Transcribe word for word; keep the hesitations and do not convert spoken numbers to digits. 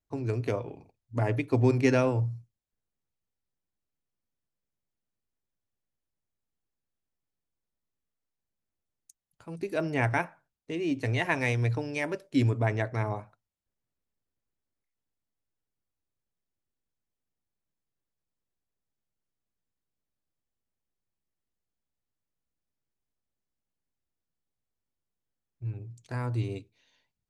không giống kiểu bài pickleball kia đâu. Không thích âm nhạc á? Thế thì chẳng nhẽ hàng ngày mày không nghe bất kỳ một bài nhạc nào à? Ừ, tao thì